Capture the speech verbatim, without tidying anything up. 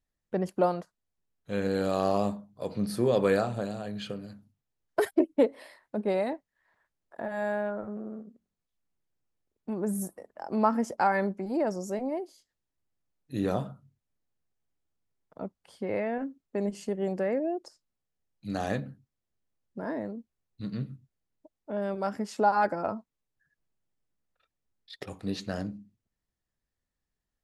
Bin ich blond? Ja, ab und zu, aber ja, ja, eigentlich schon, ja. Okay. Ähm, Mache ich R und B, also singe ich? Ja, Okay. Bin ich Shirin David? nein, Nein. mhm. Äh, mache ich Schlager? Ich glaube nicht, nein.